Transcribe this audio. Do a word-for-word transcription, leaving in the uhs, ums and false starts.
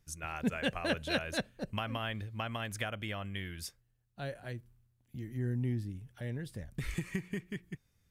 nods. I apologize. my mind, my mind's got to be on news. I, I, you're, you're a newsie. I understand.